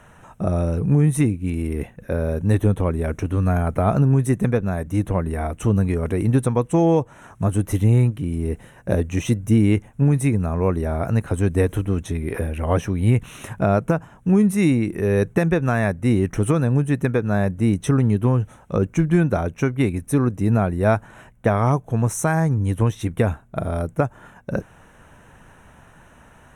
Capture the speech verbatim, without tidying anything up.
문지기 네트워크리아 주도나다 문지 템베나 디토리아 주는 요래 인도 점바조 아주 드링기 주시디 문지 나로리아 아니 가져 대투도지 라슈이 다 문지 템베나야 디 조조네 문지 템베나야 디 칠루니도 주든다 접게기 찔루 디나리아 야 고모산 니동 십자 다